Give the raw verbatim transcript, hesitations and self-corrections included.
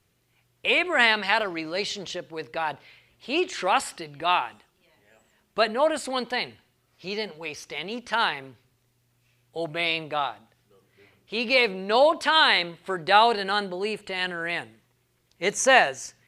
Abraham had a relationship with God. He trusted God. But notice one thing. He didn't waste any time obeying God. He gave no time for doubt and unbelief to enter in. It says